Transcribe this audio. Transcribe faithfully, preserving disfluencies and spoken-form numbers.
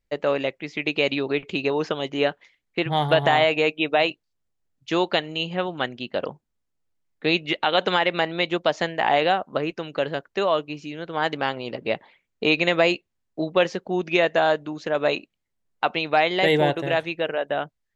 तो electricity carry हो गई, ठीक है वो समझ लिया। फिर हाँ हाँ हाँ। बताया गया कि भाई जो करनी है वो मन की करो, क्योंकि ज- अगर तुम्हारे मन में जो पसंद आएगा वही तुम कर सकते हो, और किसी चीज में तुम्हारा दिमाग नहीं लगेगा। एक ने भाई ऊपर से कूद गया था, दूसरा भाई अपनी वाइल्ड लाइफ सही बात है। फोटोग्राफी कर रहा था।